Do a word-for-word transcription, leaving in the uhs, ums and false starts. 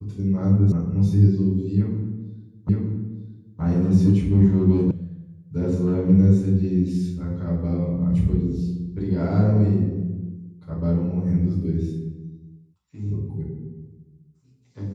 nada não se resolviam. Aí nesse último jogo das lâminas eles acabaram, tipo, eles brigaram e acabaram morrendo os dois. Que Sim. loucura. É.